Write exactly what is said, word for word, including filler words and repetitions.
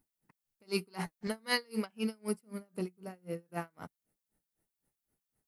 películas. No me lo imagino mucho en una película de drama.